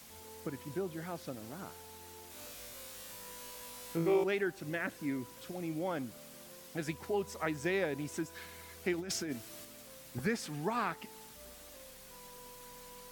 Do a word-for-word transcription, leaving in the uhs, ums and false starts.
But if you build your house on a rock. We'll go later to Matthew twenty-one as he quotes Isaiah and he says, hey, listen, this rock